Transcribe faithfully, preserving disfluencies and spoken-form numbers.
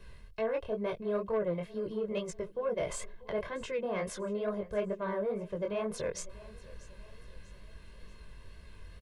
Eric had met Neil Gordon a few evenings before this at a country dance where Neil had played the violin for the dancers.